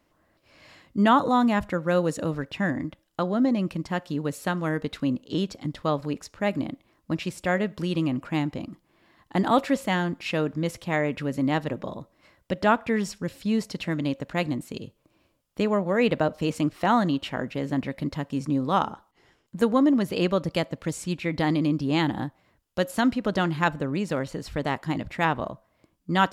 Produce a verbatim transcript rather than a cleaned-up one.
Not long after Roe was overturned, a woman in Kentucky was somewhere between eight and twelve weeks pregnant when she started bleeding and cramping. An ultrasound showed miscarriage was inevitable, but doctors refused to terminate the pregnancy. They were worried about facing felony charges under Kentucky's new law. The woman was able to get the procedure done in Indiana, but some people don't have the resources for that kind of travel. Not